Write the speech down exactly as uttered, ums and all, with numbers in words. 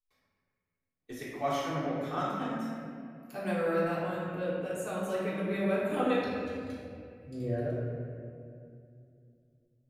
Is it questionable content? I've never read that one, but that sounds like it would be a webcomic. Yeah.